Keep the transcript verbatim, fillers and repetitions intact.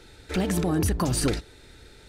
Flex bojam se kosu.